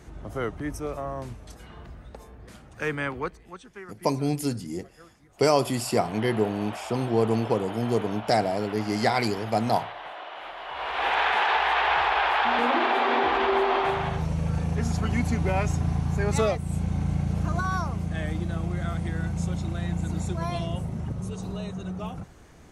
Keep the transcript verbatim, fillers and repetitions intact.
My favorite pizza, um. Hey man, what what's your favorite? 放空自己，不要去想这种生活中或者工作中带来的这些压力和烦恼。This is for YouTube, guys. Say what's up. Hello. Hey, you know we're out here switching lanes in the Super Bowl, switching lanes in the golf.